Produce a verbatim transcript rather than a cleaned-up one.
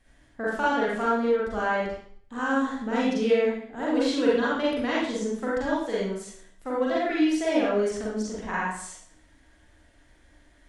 Her father fondly replied, "Ah, my dear, I wish you would not make matches and foretell things, for whatever you say always comes to pass."